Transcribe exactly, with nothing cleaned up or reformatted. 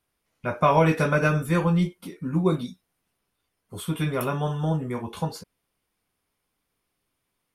La parole est à Madame Véronique Louwagie, pour soutenir l'amendement numéro trente-sept.